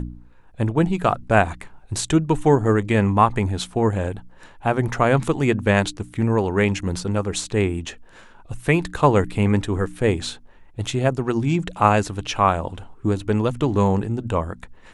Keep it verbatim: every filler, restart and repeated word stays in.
And when he got back and stood before her again mopping his forehead, having triumphantly advanced the funeral arrangements another stage, a faint color came into her face, and she had the relieved eyes of a child who has been left alone in the dark